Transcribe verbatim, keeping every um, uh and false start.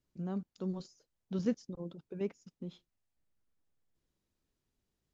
Ne? Du musst, du sitzt nur, du bewegst dich nicht.